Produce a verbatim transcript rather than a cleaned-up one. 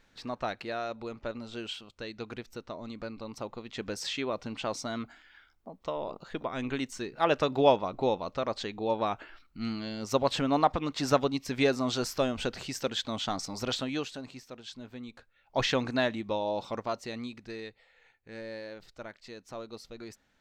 No tak, ja byłem pewny, że już w tej dogrywce to oni będą całkowicie bez sił, a tymczasem no to chyba Anglicy, ale to głowa, głowa, to raczej głowa. Zobaczymy, no na pewno ci zawodnicy wiedzą, że stoją przed historyczną szansą. Zresztą już ten historyczny wynik osiągnęli, bo Chorwacja nigdy w trakcie całego swojego